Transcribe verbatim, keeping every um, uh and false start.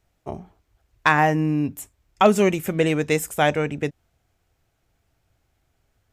And I was already familiar with this because I'd already been